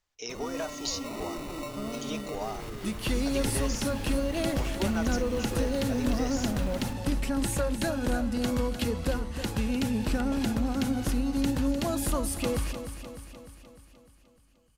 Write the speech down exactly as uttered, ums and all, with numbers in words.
egoera fisikoa, hilekoa, adibidez, kontuan hartzen duzue, adibidez.